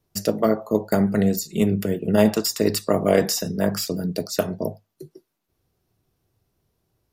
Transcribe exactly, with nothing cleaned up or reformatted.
Tobacco companies in the United States provides an excellent example.